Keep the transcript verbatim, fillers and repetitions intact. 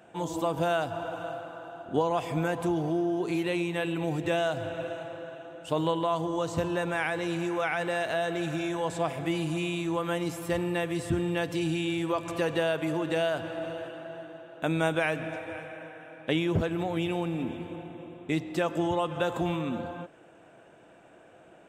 مصطفاه ورحمته إلينا المهداة، صلى الله وسلم عليه وعلى آله وصحبه ومن استنى بسنته واقتدى بهداه. أما بعد، أيها المؤمنون، اتقوا ربكم